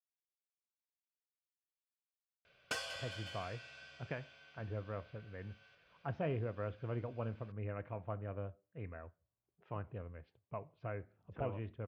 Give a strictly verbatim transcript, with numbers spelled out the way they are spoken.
Headed by. Okay. And whoever else sent them in. I say whoever else because I've only got one in front of me here and I can't find the other email. Find the other list. But so apologies to